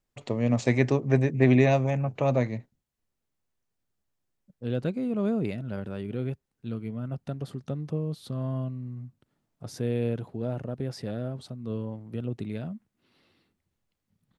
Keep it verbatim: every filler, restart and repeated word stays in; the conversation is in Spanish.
Yo no sé qué tu- de- de- debilidad ven en nuestro ataque. El ataque yo lo veo bien, la verdad. Yo creo que lo que más nos están resultando son hacer jugadas rápidas hacia A, usando bien la utilidad.